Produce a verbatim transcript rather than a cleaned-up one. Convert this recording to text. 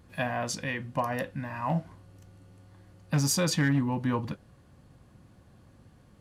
as a buy it now. As it says here, you will be able to